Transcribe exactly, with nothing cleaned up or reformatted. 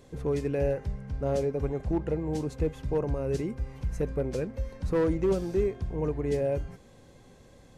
So இதில் நான் இதை கொஞ்சம் கூட்டுறேன், நூறு ஸ்டெப்ஸ் போகிற மாதிரி செட் பண்ணுறேன். ஸோ இது வந்து உங்களுக்குரிய